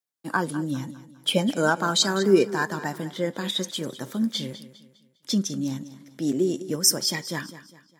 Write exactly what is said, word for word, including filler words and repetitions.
二零年全额报销率达到 百分之八十九 的峰值，近几年比例有所下降。